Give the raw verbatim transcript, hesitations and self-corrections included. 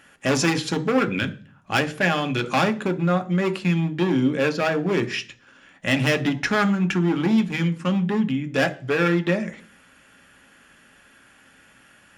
As a subordinate, I found that I could not make him do as I wished, and had determined to relieve him from duty that very day.